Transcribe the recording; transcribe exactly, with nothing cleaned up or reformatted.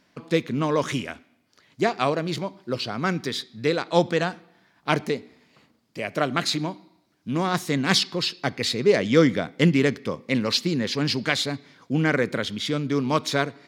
tecnología. Ya ahora mismo los amantes de la ópera, arte teatral máximo, no hacen ascos a que se vea y oiga en directo en los cines o en su casa una retransmisión de un Mozart